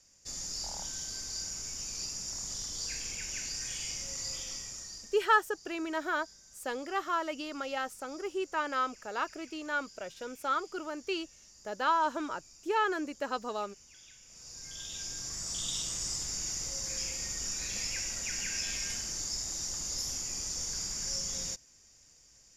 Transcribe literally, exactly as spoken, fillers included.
इतिहासप्रेमिणः सङ्ग्रहालये मया सङ्गृहीतानां कलाकृतीनां प्रशंसां कुर्वन्ति तदा अहम् अत्यानन्दितः भवामि।